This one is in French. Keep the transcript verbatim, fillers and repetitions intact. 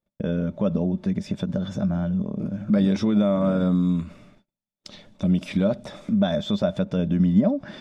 Euh, quoi d'autre? Qu'est-ce qu'il a fait de récemment? Là? Ben, il a joué dans, euh, dans Mes culottes. Ben, ça, ça a fait euh, deux millions.